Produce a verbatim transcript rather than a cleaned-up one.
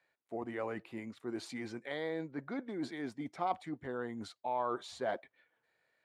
for the L A Kings for this season. And the good news is the top two pairings are set.